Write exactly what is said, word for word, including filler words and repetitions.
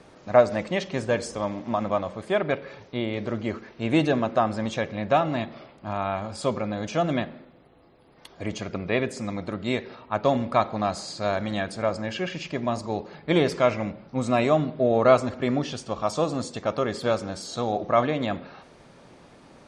разные книжки издательства Ман, Иванов и Фербер и других, и видим там замечательные данные, собранные учеными, Ричардом Дэвидсоном и другие, о том, как у нас меняются разные шишечки в мозгу, или, скажем, узнаем о разных преимуществах осознанности, которые связаны с управлением